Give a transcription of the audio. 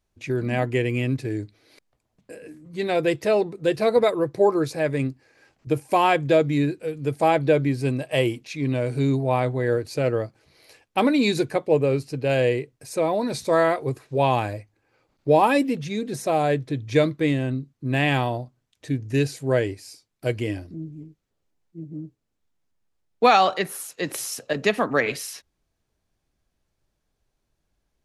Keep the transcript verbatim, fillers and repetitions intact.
you're now getting into. Uh, you know, they tell they talk about reporters having the five W, uh, the five W's and the H. You know, who, why, where, et cetera. I'm going to use a couple of those today. So I want to start out with why. Why did you decide to jump in now to this race again? Mm-hmm. Mm-hmm. Well, it's it's a different race.